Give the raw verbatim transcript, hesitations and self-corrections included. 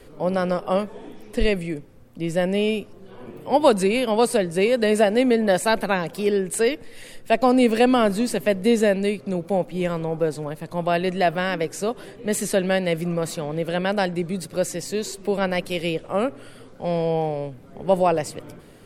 On en a un très vieux, des années, on va dire, on va se le dire, des années mille neuf cents tranquilles, tu sais. Fait qu'on est vraiment dû, ça fait des années que nos pompiers en ont besoin. Fait qu'on va aller de l'avant avec ça, mais c'est seulement un avis de motion. On est vraiment dans le début du processus pour en acquérir un. On, on va voir la suite.